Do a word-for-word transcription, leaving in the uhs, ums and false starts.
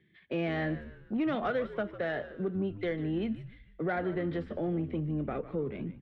and, you know, other stuff that would meet their needs rather than just only thinking about coding.